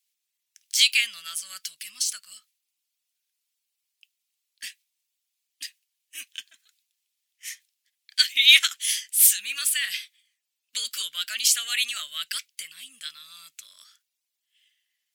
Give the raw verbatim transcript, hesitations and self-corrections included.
事件の謎は解けましたか？いや、すみません。僕をバカにした割には分かってないんだなぁと。